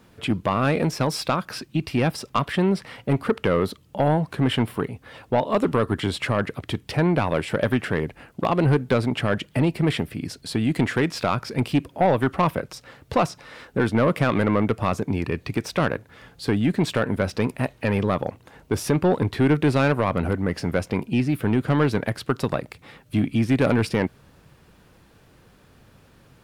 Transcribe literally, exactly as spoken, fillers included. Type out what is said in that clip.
You buy and sell stocks, E T Fs, options, and cryptos, all commission-free. While other brokerages charge up to ten dollars for every trade, Robinhood doesn't charge any commission fees, so you can trade stocks and keep all of your profits. Plus, there's no account minimum deposit needed to get started, so you can start investing at any level. The simple, intuitive design of Robinhood makes investing easy for newcomers and experts alike. View easy-to-understand